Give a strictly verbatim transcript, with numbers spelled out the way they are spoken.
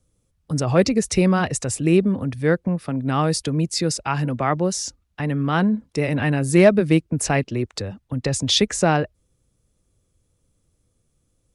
Unser heutiges Thema ist das Leben und Wirken von Gnaeus Domitius Ahenobarbus, einem Mann, der in einer sehr bewegten Zeit lebte und dessen Schicksal